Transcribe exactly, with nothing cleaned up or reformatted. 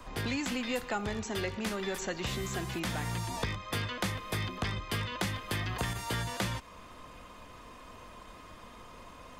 Please leave your comments and let me know your suggestions and feedback.